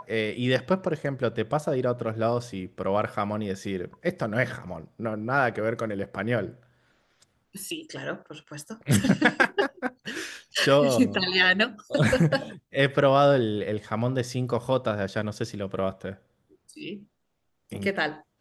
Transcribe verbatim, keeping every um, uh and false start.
Eh, y después, por ejemplo, te pasa de ir a otros lados y probar jamón y decir, esto no es jamón, no, nada que ver con el español. Sí, claro, por supuesto. Es Yo italiano. he probado el, el jamón de cinco jotas de allá, no sé si lo probaste. Sí. ¿Y qué In- tal?